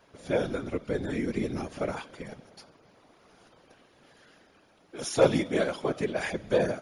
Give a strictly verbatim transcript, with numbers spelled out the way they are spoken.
فعلا ربنا يرينا فرح قيامته. الصليب يا اخوتي الاحباء